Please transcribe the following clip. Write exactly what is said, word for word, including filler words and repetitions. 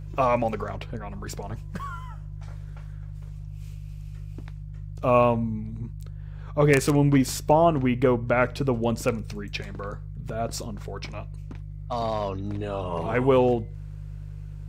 Uh, I'm on the ground. Hang on, I'm respawning. um, okay, so when we spawn, we go back to the one seven three chamber. That's unfortunate. Oh, no. I will